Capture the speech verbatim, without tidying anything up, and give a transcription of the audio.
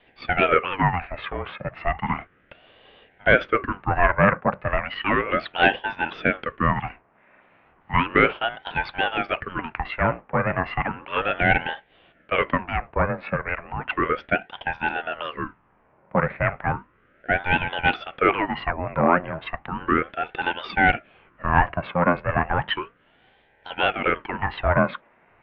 se ve la vida de Jesús, etcétera. Esto para poder ver por televisión las viajes del Santo Padre. La imagen y los medios de comunicación pueden hacer un bien enorme, pero también pueden servir mucho a las tácticas del enemigo. Por ejemplo, cuando el universitario de segundo año se tumba al televisor a altas horas de la noche y ve durante unas horas